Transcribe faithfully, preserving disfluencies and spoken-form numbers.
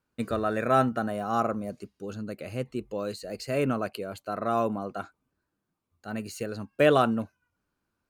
Nikolla oli Rantanen ja Armia tippuu sen takia heti pois. Ja eikö Heinolakin ostaa Raumalta? Tai ainakin siellä se on pelannut.